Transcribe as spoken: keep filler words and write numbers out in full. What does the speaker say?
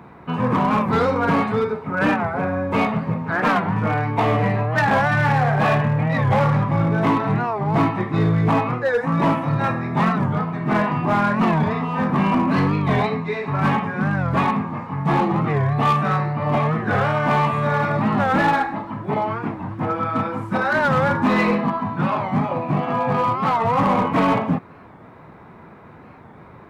I fell right to the pride, and I'm trying to get back. If all the good that I want to give it, there is nothing else but the right violation. Like you can't get my time. Oh yeah, some more love, some more that one personality. No more, no more.